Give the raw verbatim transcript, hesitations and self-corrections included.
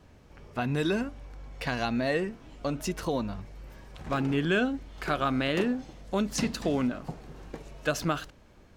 Vanille, Karamell und Zitrone. Vanille, Karamell und Zitrone. Das macht